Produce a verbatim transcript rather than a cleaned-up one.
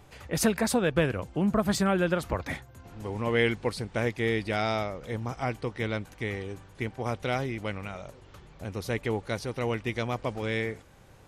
Es el caso de Pedro, un profesional del transporte. Uno ve el porcentaje que ya es más alto que, la, que tiempos atrás y bueno, nada. Entonces hay que buscarse otra vueltica más para poder